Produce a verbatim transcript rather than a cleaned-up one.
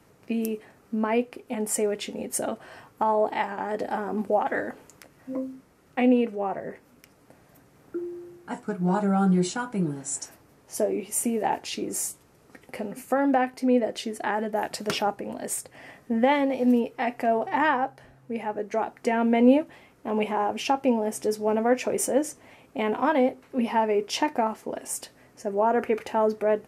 the mic and say what you need. So I'll add um, water. I need water. I put water on your shopping list. So you see that she's confirmed back to me that she's added that to the shopping list. Then in the Echo app, we have a drop-down menu, and we have shopping list as one of our choices. And on it, we have a check-off list. So water, paper towels, bread,